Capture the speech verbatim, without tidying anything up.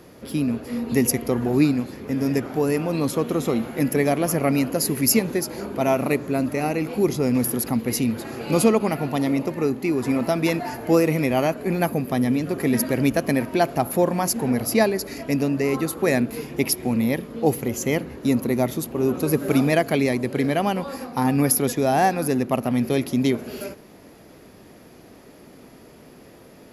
del sector bovino, en donde podemos nosotros hoy entregar las herramientas suficientes para replantear el curso de nuestros campesinos, no solo con acompañamiento productivo, sino también poder generar un acompañamiento que les permita tener plataformas comerciales en donde ellos puedan exponer, ofrecer y entregar sus productos de primera calidad y de primera mano a nuestros ciudadanos del departamento del Quindío.